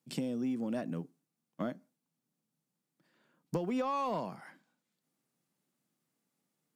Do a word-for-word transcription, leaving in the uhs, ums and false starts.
can't leave on that note, all right? But we are